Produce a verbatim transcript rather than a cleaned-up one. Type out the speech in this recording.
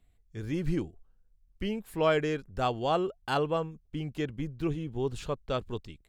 review pink ফ্লয়েডের ‘the wall’ album পিংকের বিদ্রোহী বোধসত্ত্বার প্রতীক